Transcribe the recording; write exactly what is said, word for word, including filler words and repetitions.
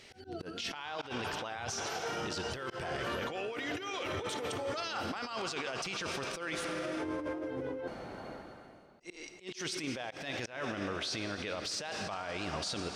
The child in the class is a dirtbag. Like, well, what are you doing? What's, what's going on? My mom was a, a teacher for thirty. Interesting back then, because I remember seeing her get upset by, you know, some of the